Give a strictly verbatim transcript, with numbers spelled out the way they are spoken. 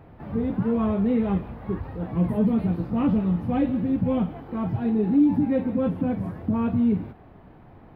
Februar, nee, auf Aufmerksam, das war schon am zweiten Februar, gab es eine riesige Geburtstagsparty